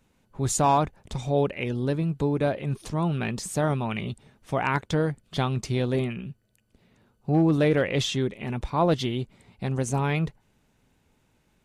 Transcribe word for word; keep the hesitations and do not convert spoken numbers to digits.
who sought to hold a living Buddha enthronement ceremony for actor Zhang Tielin, who later issued an apology and resigned